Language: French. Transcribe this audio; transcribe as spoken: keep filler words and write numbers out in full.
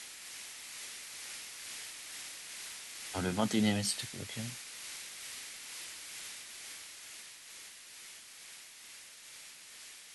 Alors, le vingt et unième siècle, ok.